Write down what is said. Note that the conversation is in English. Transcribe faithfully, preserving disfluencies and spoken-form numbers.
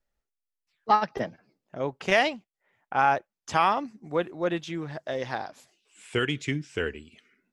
Locked in. Okay. Uh, Tom, what, what did you ha- have? thirty-two thirty.